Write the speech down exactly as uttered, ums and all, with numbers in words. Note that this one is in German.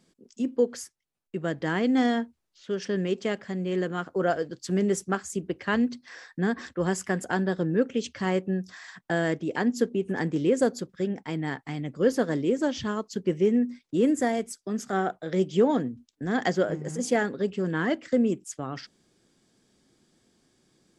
E-Books über deine Social-Media-Kanäle mach oder zumindest mach sie bekannt. Ne? Du hast ganz andere Möglichkeiten, äh, die anzubieten, an die Leser zu bringen, eine, eine größere Leserschar zu gewinnen, jenseits unserer Region. Ne? Also mhm. es ist ja ein Regionalkrimi zwar